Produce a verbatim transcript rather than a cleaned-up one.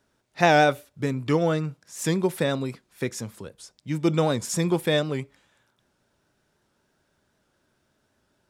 have been doing single family fix and flips. You've been doing single family